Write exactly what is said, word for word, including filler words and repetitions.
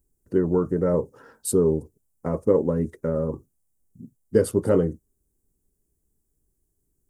they're working out. So I felt like uh, that's what kind of